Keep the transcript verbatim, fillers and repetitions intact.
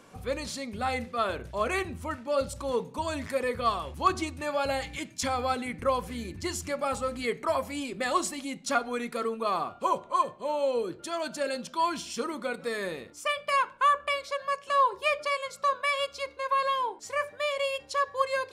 Finishing line पर और इन footballs को गोल करेगा वो जीतने वाला है इच्छा वाली ट्रॉफी। जिसके पास होगी ये ट्रॉफी मैं उसी की इच्छा पूरी करूंगा। हो हो हो चलो चैलेंज को शुरू करते हैं। सेंटा आप टेंशन मत लो, ये चैलेंज तो मैं ही जीतने वाला हूँ। सिर्फ मेरी इच्छा पूरी होगी